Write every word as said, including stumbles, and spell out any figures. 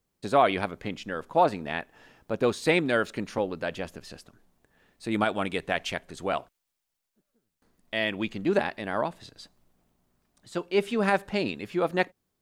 are you have a pinched nerve causing that, but those same nerves control the digestive system. So you might want to get that checked as well. And we can do that in our offices. So if you have pain, if you have neck